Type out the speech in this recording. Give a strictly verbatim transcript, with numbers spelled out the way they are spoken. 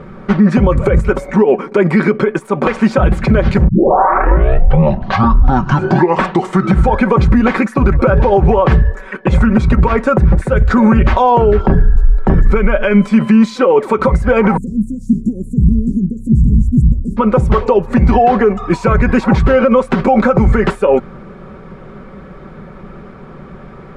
Jemand wegslaps, Bro, dein Gerippe ist zerbrechlicher als Knecke. Gebracht, doch für die fucking Spiele kriegst du den Bad Boy Award. Ich fühl mich gebeitet, Zachary auch. Wenn er M T V schaut, verkackst wie eine Mann, das war dope wie Drogen. Ich jage dich mit Speeren aus dem Bunker, du Wichsau.